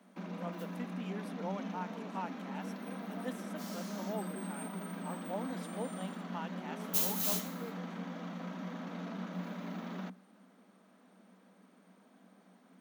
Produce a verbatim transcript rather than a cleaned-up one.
from the fifty Years Ago in Hockey podcast, and this is a clip from Overtime, our bonus full-length podcast of O W.